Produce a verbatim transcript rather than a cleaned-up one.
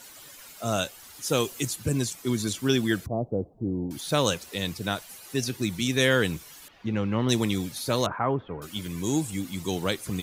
Uh, so it's been this, it was this really weird process to sell it and to not physically be there. And, you know, normally when you sell a house or even move, you, you go right from the